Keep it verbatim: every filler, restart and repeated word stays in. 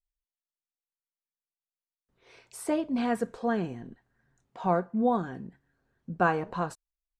Satan has a plan. Part one by Apostle